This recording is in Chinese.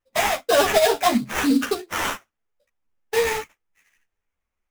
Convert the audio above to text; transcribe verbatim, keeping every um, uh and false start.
我很有感情。